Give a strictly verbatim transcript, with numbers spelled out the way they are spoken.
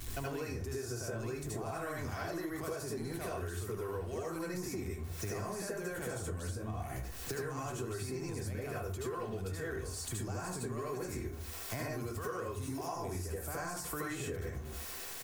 Assembly disassembly to honoring highly requested new colors for their award-winning seating, they always have their customers in mind. Their modular seating is made out of durable materials to last and grow with you. And with Burrows, you always get fast, free shipping.